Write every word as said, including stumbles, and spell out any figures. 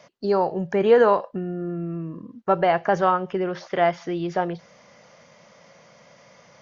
Io un periodo, mh, vabbè, a causa anche dello stress degli esami